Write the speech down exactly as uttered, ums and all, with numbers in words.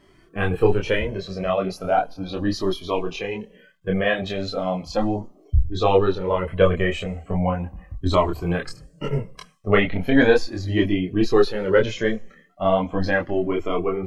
And the filter chain, this is analogous to that. So there's a resource resolver chain that manages um, several resolvers and allowing for delegation from one resolver to the next. The way you configure this is via the resource handler registry. Um, for example, with uh, Web